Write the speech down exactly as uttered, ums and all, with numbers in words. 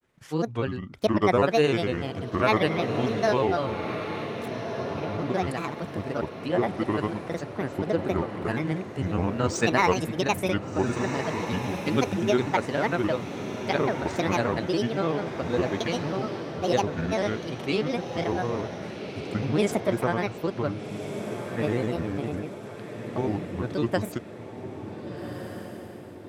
Fútbol, Siempre tratar de de entrar en el mundo de las apuestas deportivas, con el fútbol, pero realmente no, no sé nada, ni siquiera sé tengo entendido que en Barcelona, pero claro, Barcelona era Ronaldinho, cuando era pequeño, veía partidos increíbles, pero estoy muy desactualizado en el fútbol. ¿Cómo tú estás?